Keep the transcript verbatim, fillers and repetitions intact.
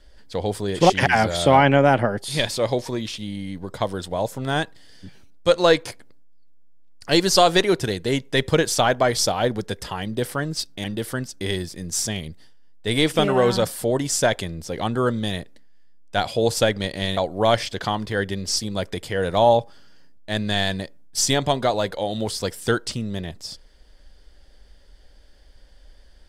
So hopefully she's, I have, uh, so I know that hurts. Yeah, so hopefully she recovers well from that. But like, I even saw a video today. They they put it side by side with the time difference, and difference is insane. They gave Thunder yeah. Rosa forty seconds, like under a minute, that whole segment, and it rushed. The commentary didn't seem like they cared at all. And then C M Punk got like almost like thirteen minutes.